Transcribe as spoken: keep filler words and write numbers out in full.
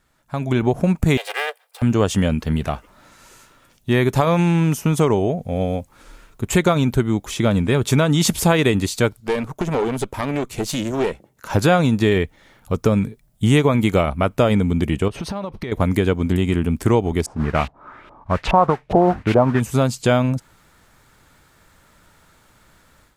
한국일보 홈페이지를 참조하시면 됩니다. 예, 그 다음 순서로 어, 그 최강 인터뷰 시간인데요. 지난 이십사일에 이제 시작된 후쿠시마 오염수 방류 개시 이후에 가장 이제 어떤 이해관계가 맞닿아 있는 분들이죠. 수산업계 관계자분들 얘기를 좀 들어보겠습니다. 어, 차덕호 노량진 수산시장